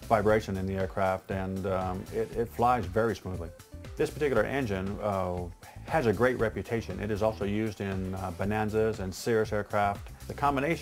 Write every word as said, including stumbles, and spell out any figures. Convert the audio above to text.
vibration in the aircraft, and um, it, it flies very smoothly. This particular engine uh, has a great reputation. It is also used in uh, Bonanzas and Cirrus aircraft. The combination